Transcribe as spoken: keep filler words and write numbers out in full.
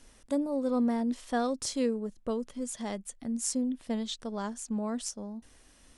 Then the little man fell to with both his heads and soon finished the last morsel.